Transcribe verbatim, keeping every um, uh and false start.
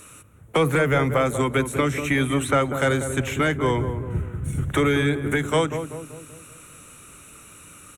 Pozdrawiam Was w obecności Jezusa Eucharystycznego, który wychodzi